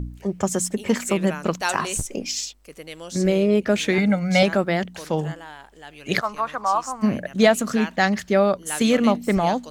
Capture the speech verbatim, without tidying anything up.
Und dass es wirklich so ein Prozess ist. Mega schön und mega wertvoll. Ich habe fast am Anfang wie so ein bisschen gedacht, ja, sehr mathematisch.